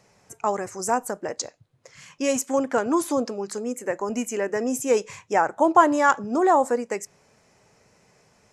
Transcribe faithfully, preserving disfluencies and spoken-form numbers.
au refuzat să plece. Ei spun că nu sunt mulțumiți de condițiile demisiei, iar compania nu le-a oferit explicații.